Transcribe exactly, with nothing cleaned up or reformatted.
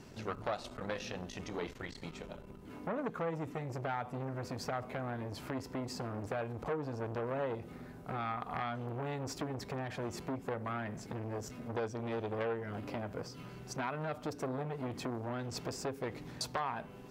to request permission to do a free speech event. One of the crazy things about the University of South Carolina's free speech zone is that it imposes a delay uh, on when students can actually speak their minds in this designated area on campus. It's not enough just to limit you to one specific spot.